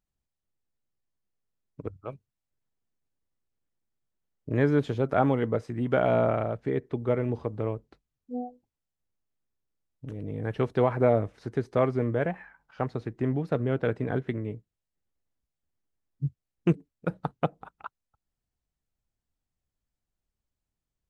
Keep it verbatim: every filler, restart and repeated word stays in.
بالظبط. نزل شاشات اموليد، بس دي بقى فئة تجار المخدرات. يعني انا شفت واحدة في سيتي ستارز امبارح خمسة وستين بوصة ب مية وتلاتين الف جنيه.